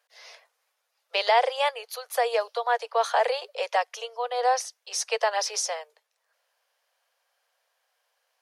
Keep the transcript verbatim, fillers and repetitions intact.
Belarrian itzultzaile automatikoa jarri eta klingoneraz hizketan hasi zen.